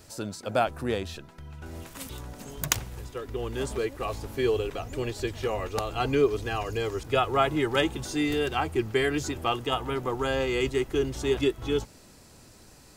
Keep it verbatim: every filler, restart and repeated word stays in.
lessons about creation. Start going this way across the field at about twenty-six yards. I, I knew it was now or never. Got right here. Ray could see it. I could barely see it. If I got rid of Ray, A J couldn't see it. Get just